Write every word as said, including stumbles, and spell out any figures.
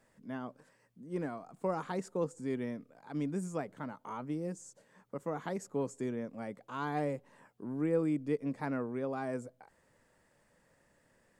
Now, you know, for a high school student, I mean, this is like kind of obvious, but for a high school student, like I really didn't kind of realize